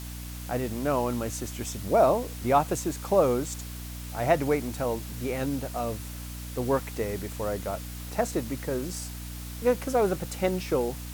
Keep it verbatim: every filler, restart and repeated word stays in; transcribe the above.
I didn't know, and my sister said, well, the office is closed. I had to wait until the end of the work day before I got tested because, because I was a potential